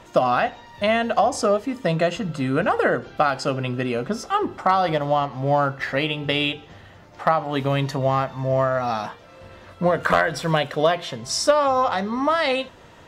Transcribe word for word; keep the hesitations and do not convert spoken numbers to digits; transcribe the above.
thought, and also if you think I should do another box opening video, because I'm probably going to want more trading bait, probably going to want more, uh, more cards for my collection. So I might